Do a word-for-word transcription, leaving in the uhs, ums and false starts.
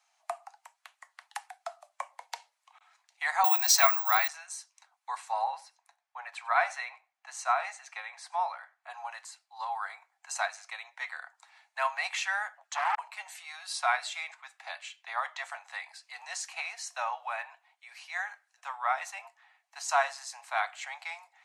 Hear how when the sound rises or falls, when it's rising, the size is getting smaller, and when it's lowering, the size is getting bigger. Now make sure, don't confuse size change with pitch. They are different things. In this case, though, when you hear the rising, the size is in fact shrinking.